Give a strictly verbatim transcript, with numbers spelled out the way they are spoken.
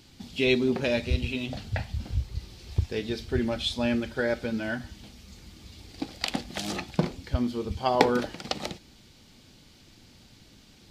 Jabu package. They just pretty much slam the crap in there. Uh, comes with a power